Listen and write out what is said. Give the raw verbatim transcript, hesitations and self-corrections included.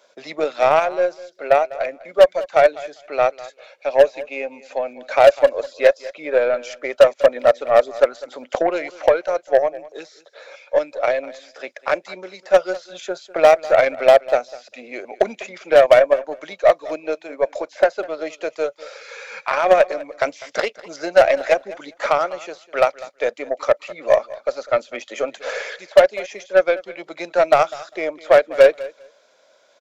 liberales Blatt, ein überparteiliches Blatt, herausgegeben von Karl von Ossietzky, der dann später von den Nationalsozialisten zum Tode gefoltert worden ist, und ein strikt antimilitaristisches Blatt, ein Blatt, das die Untiefen der Weimarer Republik ergründete, über Prozesse berichtete, aber im ganz strikten Sinne ein republikanisches Blatt der Demokratie war. Das ist ganz wichtig. Und die zweite Geschichte der Weltbühne beginnt dann nach dem Zweiten Weltkrieg